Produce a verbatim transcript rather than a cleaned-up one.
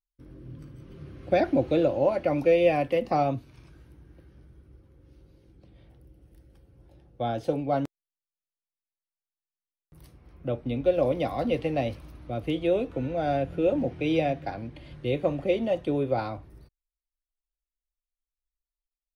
khoét một cái lỗ ở trong cái trái thơm và xung quanh đục những cái lỗ nhỏ như thế này, và phía dưới cũng khứa một cái cạnh để không khí nó chui vào.